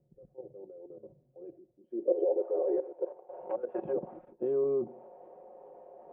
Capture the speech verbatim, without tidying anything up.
On est tous touchés par ce genre de conneries. Ouais, c'est sûr. Et euh,